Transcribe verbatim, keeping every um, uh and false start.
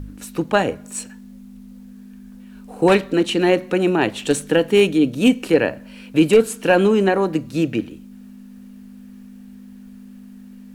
вступается. Хольт начинает понимать, что стратегия Гитлера ведет страну и народ к гибели.